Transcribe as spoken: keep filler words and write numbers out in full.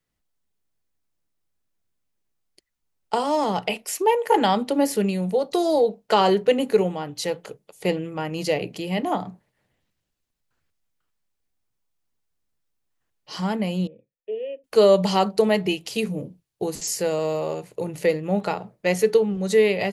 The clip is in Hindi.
आ एक्समैन का नाम तो मैं सुनी हूँ, वो तो काल्पनिक रोमांचक फिल्म मानी जाएगी, है ना? हाँ नहीं, एक भाग तो मैं देखी हूँ उस अ, उन फिल्मों का। वैसे तो मुझे